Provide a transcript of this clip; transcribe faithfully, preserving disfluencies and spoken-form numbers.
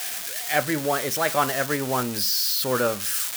everyone, it's like on everyone's sort of